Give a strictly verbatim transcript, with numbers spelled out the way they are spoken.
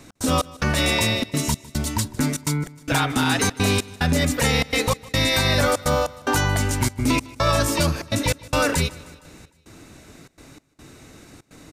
Sandra María de pregonero, mi socio Eugenio Ríos.